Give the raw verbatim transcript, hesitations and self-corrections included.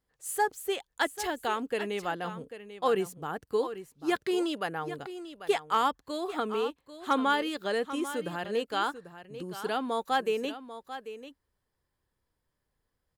سب سے اچھا کام کرنے والا ہوں اور اس بات کو یقینی بناؤں گا کہ آپ کو ہمیں ہماری غلطی سدھارنے کا دوسرا موقع دینے